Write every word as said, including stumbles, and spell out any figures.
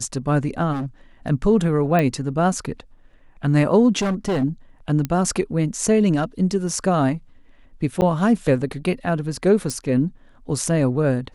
her by the arm and pulled her away to the basket, and they all jumped in, and the basket went sailing up into the sky before Highfeather could get out of his gopher skin or say a word.